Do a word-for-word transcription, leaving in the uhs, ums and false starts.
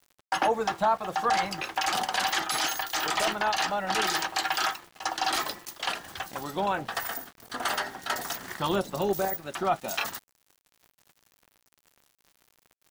over the top of the frame. We're coming out from underneath. And we're going to lift the whole back of the truck up.